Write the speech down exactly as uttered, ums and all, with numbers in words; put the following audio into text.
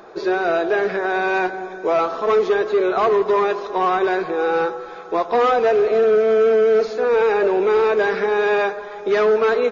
زالها وأخرجت الأرض أثقالها وقال الإنسان ما لها يومئذ